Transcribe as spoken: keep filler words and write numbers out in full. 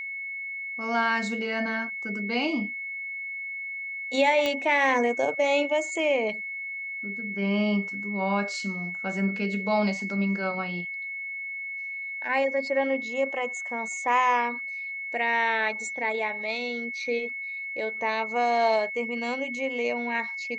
Olá, Juliana, tudo bem? E aí, Carla, eu tô bem, e você? Tudo bem, tudo ótimo. Fazendo o que de bom nesse domingão aí? Ah, eu tô tirando o dia pra descansar, pra distrair a mente. Eu tava terminando de ler um artigo